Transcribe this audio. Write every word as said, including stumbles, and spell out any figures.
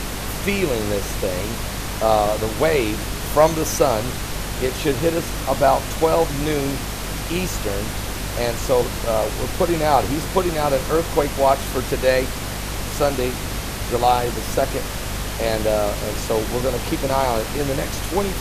feeling this thing, uh, the wave from the sun. It should hit us about twelve noon Eastern, and so uh, we're putting out, he's putting out an earthquake watch for today, Sunday, July the second, and, uh, and so we're going to keep an eye on it. In the next twenty